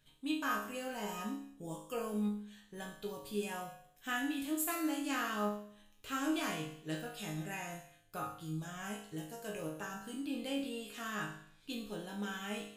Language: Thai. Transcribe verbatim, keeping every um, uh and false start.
มีปากเรียวแหลมหัวกลมลำตัวเพียวหางมีทั้งสั้นและยาวเท้าใหญ่แล้วก็แข็งแรงเกาะกิ่งไม้แล้วก็กระโดดตามพื้นดินได้ดีค่ะกินผลไม้